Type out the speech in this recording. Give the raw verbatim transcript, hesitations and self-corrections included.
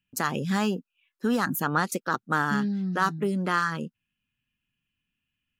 ใจให้ทุกอย่างสามารถจะกลับมาราบรื่นได้